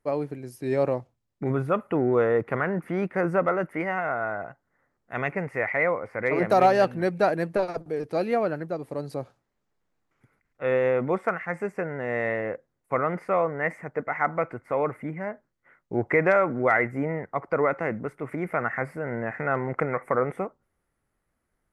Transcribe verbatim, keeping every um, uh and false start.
قوي في الزيارة. وبالظبط، وكمان في كذا بلد فيها اماكن سياحيه طب واثريه انت رأيك من. نبدأ نبدأ بإيطاليا ولا نبدأ بفرنسا؟ آه، بص انا حاسس ان آه، فرنسا الناس هتبقى حابه تتصور فيها وكده، وعايزين اكتر وقت هيتبسطوا فيه، فانا حاسس ان احنا ممكن نروح فرنسا.